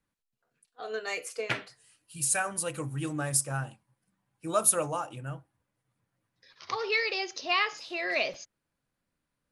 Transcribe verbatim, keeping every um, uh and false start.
On the nightstand. He sounds like a real nice guy. He loves her a lot, you know? Oh, here it is. Cass Harris.